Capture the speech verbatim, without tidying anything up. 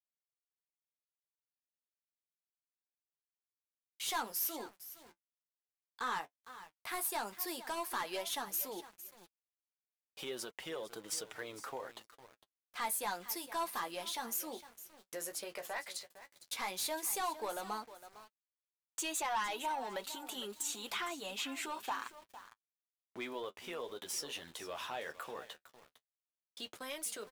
上诉。二，他向最高法院上诉。He has appealed to the Supreme Court. 他向最高法院上诉。Does it take effect? 产生效果了吗？接下来让我们听听其他延伸说法。We will appeal the decision to a higher court. He plans to